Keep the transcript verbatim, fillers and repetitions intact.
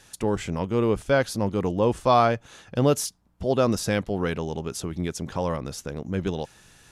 distortion. I'll go to effects and I'll go to lo-fi, and let's pull down the sample rate a little bit so we can get some color on this thing. Maybe a little.